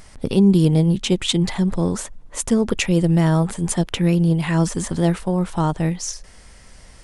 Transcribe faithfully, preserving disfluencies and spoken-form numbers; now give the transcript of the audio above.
The Indian and Egyptian temples still betray the mounds and subterranean houses of their forefathers.